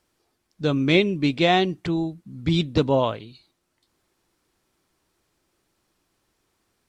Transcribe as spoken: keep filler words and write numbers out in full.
The men began to beat the boy.